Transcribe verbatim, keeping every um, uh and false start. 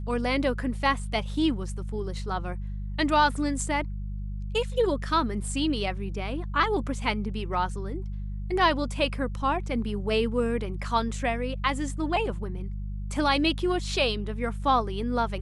Orlando confessed that he was the foolish lover, and Rosalind said, "If you will come and see me every day, I will pretend to be Rosalind, and I will take her part and be wayward and contrary, as is the way of women, till I make you ashamed of your folly in loving